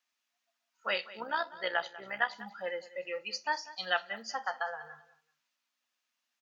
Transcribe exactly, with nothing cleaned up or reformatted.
Fue una de las primeras mujeres periodistas en la prensa catalana.